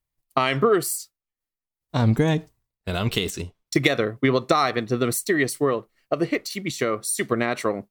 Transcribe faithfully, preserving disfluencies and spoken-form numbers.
I'm Bruce. I'm Greg. And I'm Casey. Together, we will dive into the mysterious world of the hit T V show Supernatural.